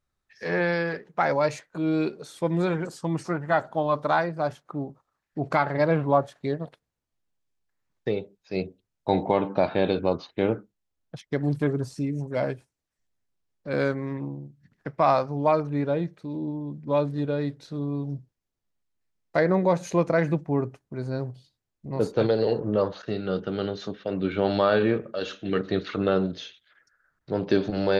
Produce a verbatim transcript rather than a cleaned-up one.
Eh, pá, eu acho que se formos, a- se formos para jogar com laterais, acho que o, o Carreras do lado esquerdo, Sim, sim. Concordo, Carreiras do lado esquerdo. acho que é muito agressivo o gajo. Hum, epá, do lado direito, do lado direito, pá, eu não gosto dos laterais do Porto, por exemplo. Não Eu sei. também não, não, sim, não, também não sou fã do João Mário. Acho que o Martim Fernandes não teve uma